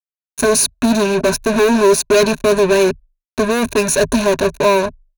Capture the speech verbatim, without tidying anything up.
So speedily was the whole host ready for the way, the war things at the head of all.